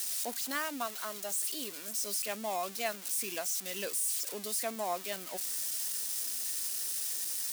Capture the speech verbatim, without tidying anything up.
Och när man andas in så ska magen fyllas med luft. Och då ska magen och